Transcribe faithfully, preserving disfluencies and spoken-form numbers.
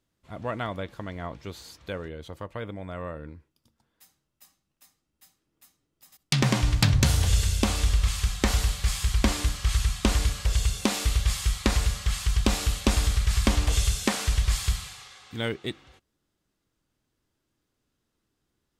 Uh, right now they're coming out just stereo, so if I play them on their own... You know, it...